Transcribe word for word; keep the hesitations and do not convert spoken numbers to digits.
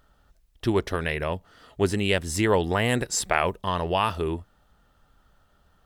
to a tornado was an E F zero land spout on Oahu.